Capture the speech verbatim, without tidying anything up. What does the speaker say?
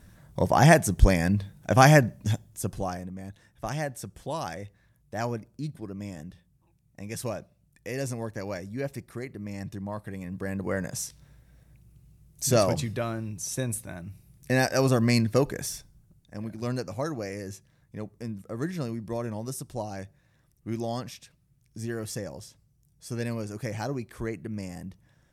Well, if I had supply, if I had supply and demand, if I had supply, that would equal demand. And guess what? It doesn't work that way. You have to create demand through marketing and brand awareness. So that's what you've done since then. And that, that was our main focus. And we learned that the hard way is, you know, and originally we brought in all the supply. We launched zero sales. So then it was, okay, how do we create demand